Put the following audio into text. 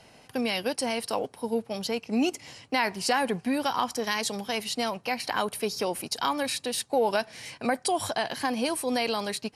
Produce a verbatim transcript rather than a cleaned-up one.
Premier Rutte heeft al opgeroepen om zeker niet naar die zuiderburen af te reizen... om nog even snel een kerstoutfitje of iets anders te scoren. Maar toch uh, gaan heel veel Nederlanders die